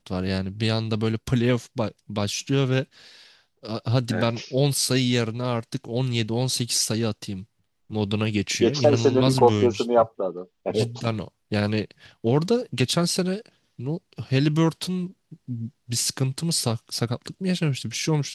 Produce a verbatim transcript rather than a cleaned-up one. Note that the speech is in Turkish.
var. Yani bir anda böyle playoff ba- başlıyor ve "A- hadi ben Evet. on sayı yerine artık on yedi on sekiz sayı atayım" moduna geçiyor. Geçen senenin İnanılmaz bir oyuncu. kopyasını yaptı adam. Evet. Cidden o. Yani orada geçen sene no, Haliburton bir sıkıntı mı sak- sakatlık mı yaşamıştı? Bir şey olmuştu.